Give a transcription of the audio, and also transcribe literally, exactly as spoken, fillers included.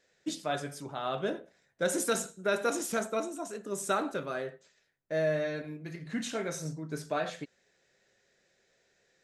Sichtweise zu habe. Das ist das, das, das ist das, das ist das Interessante, weil ähm, mit dem Kühlschrank, das ist ein gutes Beispiel.